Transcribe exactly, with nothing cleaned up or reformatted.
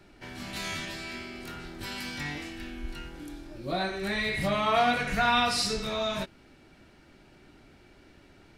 When they put across the border